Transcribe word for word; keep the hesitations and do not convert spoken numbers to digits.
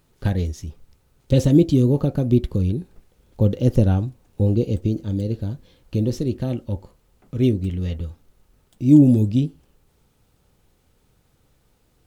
currency. Pesa mitiyogo kaka Bitcoin kod Ethereum onge e piny Amerika, kendo sirikal ok riw gi lwedo. Iumo gi